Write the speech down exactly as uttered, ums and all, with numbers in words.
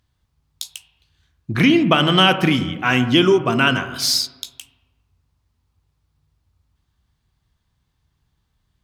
Green banana tree and yellow bananas.